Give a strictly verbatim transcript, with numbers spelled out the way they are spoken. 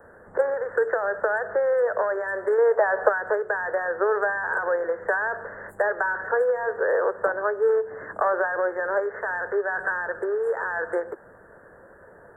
طی بیست و چهار ساعت آینده در ساعت‌های بعد از ظهر و اوایل شب در بخش‌هایی از استان‌های آذربایجان‌های شرقی و غربی، اردبیل